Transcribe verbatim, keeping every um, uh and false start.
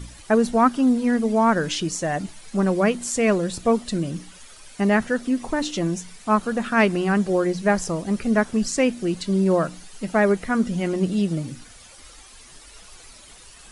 "I was walking near the water," she said, "when a white sailor spoke to me, and after a few questions offered to hide me on board his vessel and conduct me safely to New York if I would come to him in the evening."